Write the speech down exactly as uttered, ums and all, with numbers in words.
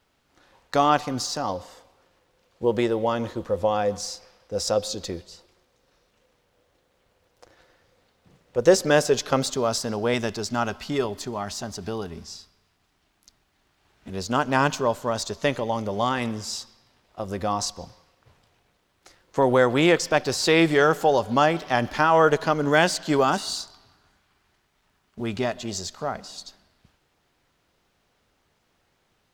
God himself will be the one who provides the substitute. But this message comes to us in a way that does not appeal to our sensibilities. It is not natural for us to think along the lines of the gospel. For where we expect a Savior full of might and power to come and rescue us, we get Jesus Christ.